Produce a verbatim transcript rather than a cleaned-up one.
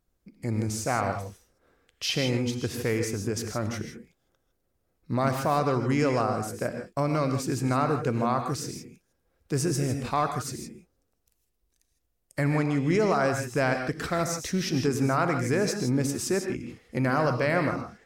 in the South changed the face of this country. My father realized that, oh no, this is not a democracy. This is a hypocrisy. And when you realize that the Constitution does not exist in Mississippi, in Alabama,